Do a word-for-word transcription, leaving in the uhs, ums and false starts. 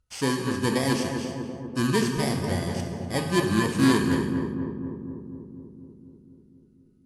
So is the license. In this podcast, I'll give you a few of them.